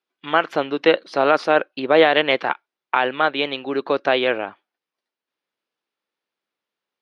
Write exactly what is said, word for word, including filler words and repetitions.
Martxan dute Salazar ibaiaren eta Almadien inguruko tailerra.